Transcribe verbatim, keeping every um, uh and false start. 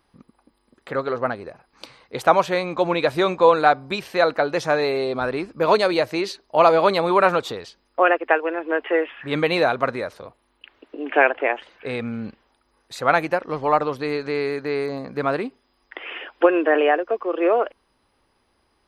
creo que los van a quitar. Estamos en comunicación con la vicealcaldesa de Madrid, Begoña Villacís. Hola, Begoña, muy buenas noches. Hola, ¿qué tal? Buenas noches. Bienvenida al partidazo. Muchas gracias. Eh, ¿Se van a quitar los volardos de, de, de, de Madrid? Bueno, en realidad lo que ocurrió